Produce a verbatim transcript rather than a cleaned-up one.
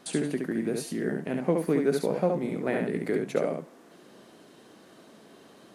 master's degree this year, and hopefully this will help me land a good job.